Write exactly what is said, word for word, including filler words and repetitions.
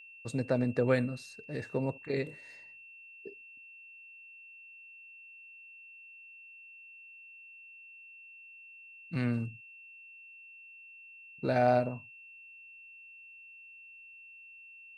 los netamente buenos. Es como que mm, claro.